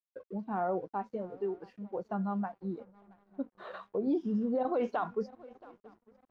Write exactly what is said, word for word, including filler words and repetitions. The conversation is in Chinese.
我反而我发现我对我的生活相当满意，我一时之间会想不